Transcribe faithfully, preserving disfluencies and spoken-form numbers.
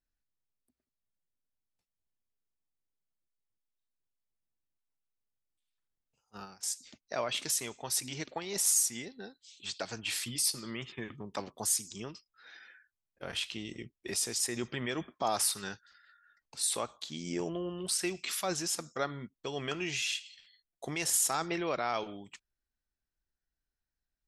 Ah, sim. É, eu acho que assim, eu consegui reconhecer, né? Estava difícil, não me, não estava conseguindo. Eu acho que esse seria o primeiro passo, né? Só que eu não, não sei o que fazer, sabe, para pelo menos começar a melhorar o